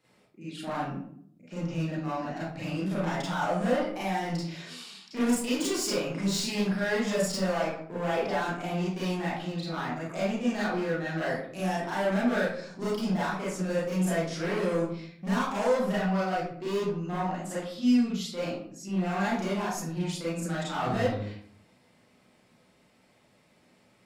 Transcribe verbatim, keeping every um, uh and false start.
Each one contained a moment of pain from my childhood, and it was interesting because she encouraged us to like write down anything that came to mind, like anything that we remembered. And I remember looking back at some of the things I drew, not all of them were like big moments, like huge things, you know, and I did have some huge things in my childhood.